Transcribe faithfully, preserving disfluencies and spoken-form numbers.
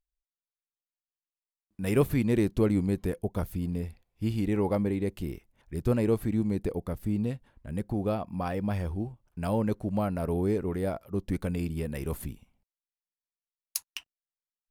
Nairobi nĩ rĩtwa riumĩte ũkabi-inĩ, hihi rĩrũgamĩrĩire kĩ? Rĩtwa Nairobi riumĩte ũkabi-inĩ na nĩ kuuga maĩ mahehu, na ũũ nĩ kumana na rũĩ rũrĩa rũtuĩkanĩirie Nairobi.